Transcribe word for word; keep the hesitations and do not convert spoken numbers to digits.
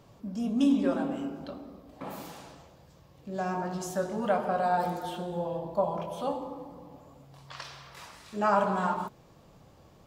di miglioramento. La magistratura farà il suo corso, l'Arma